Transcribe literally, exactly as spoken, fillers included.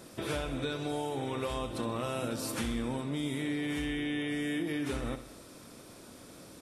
خد مولا تو هستی امیدم.